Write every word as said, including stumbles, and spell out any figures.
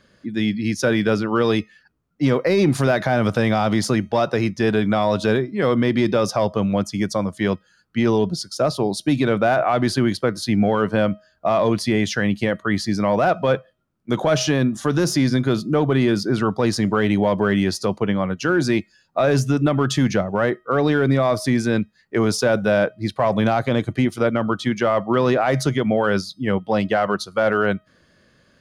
He, he said he doesn't really, you know, aim for that kind of a thing, obviously, but that he did acknowledge that, it, you know, maybe it does help him once he gets on the field, be a little bit successful. Speaking of that, obviously we expect to see more of him, uh, O T As, training camp, preseason, all that. But the question for this season, because nobody is is replacing Brady while Brady is still putting on a jersey, uh, is the number two job, right? Earlier in the offseason, it was said that he's probably not going to compete for that number two job. Really, I took it more as, you know, Blaine Gabbert's a veteran.